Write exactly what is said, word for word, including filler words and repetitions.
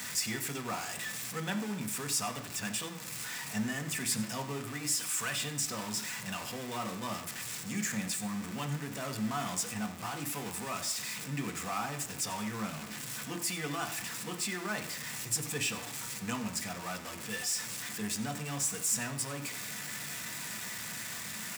is here for the ride. Remember when you first saw the potential? And then through some elbow grease, fresh installs, and a whole lot of love, you transformed one hundred thousand miles and a body full of rust into a drive that's all your own. Look to your left, look to your right. It's official. No one's got a ride like this. There's nothing else that sounds like